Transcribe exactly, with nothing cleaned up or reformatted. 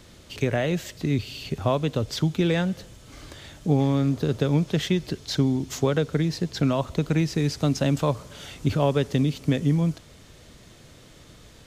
gereift, ich habe dazugelernt. Und der Unterschied zu vor der Krise, zu nach der Krise ist ganz einfach, ich arbeite nicht mehr im Unternehmen.